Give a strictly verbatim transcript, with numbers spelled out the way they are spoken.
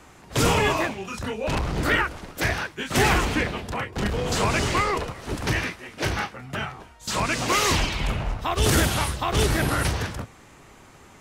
How long will this go on? This is kick a fight we've all Sonic Boom! Anything can happen now. Sonic Boom! Hadouken! Hadouken!